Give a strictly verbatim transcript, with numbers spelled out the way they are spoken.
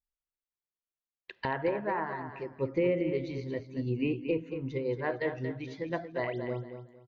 Aveva anche poteri legislativi e fungeva da giudice d'appello.